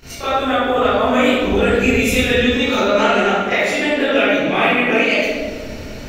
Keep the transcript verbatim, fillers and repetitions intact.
इसका तो मैं आपको बताता हूं भाई, बुलेट की रीसेल वैल्यू इतनी खतरनाक है ना, एक्सीडेंटल गाड़ी, माइंडेड बाय